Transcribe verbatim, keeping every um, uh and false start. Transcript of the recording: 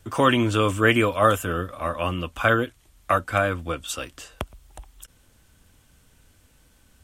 Recordings of Radio Arthur are on the Pirate Archive website.